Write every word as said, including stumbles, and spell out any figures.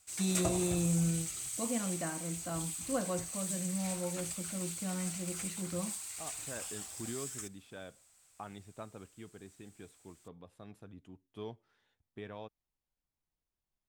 di poche novità in realtà. Tu hai qualcosa di nuovo che hai ascoltato ultimamente che ti è piaciuto? Ah, cioè, è curioso che dice anni settanta perché io per esempio ascolto abbastanza di tutto, però